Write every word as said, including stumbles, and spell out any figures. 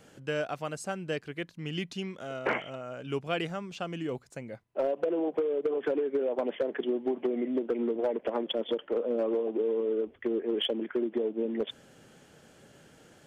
د افغانستان د کرکټ ملي ټیم لوبغاړي هم شامل یو څنګه بل مو په د مشالې د افغانستان کرکټ بورډ د ملي لوبغاړي ته هم چانس ورکړ شامل کړي دي او د